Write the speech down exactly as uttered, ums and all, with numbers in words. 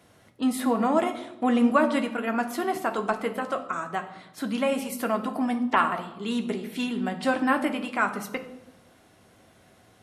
In suo onore, un linguaggio di programmazione è stato battezzato Ada. Su di lei esistono documentari, libri, film, giornate dedicate, spettacoli.